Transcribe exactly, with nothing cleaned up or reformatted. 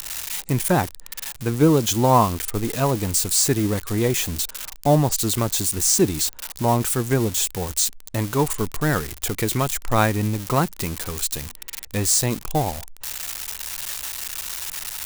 In fact, the village longed for the elegance of city recreations almost as much as the cities longed for village sports, and Gopher Prairie took as much pride in neglecting coasting as Saint Paul.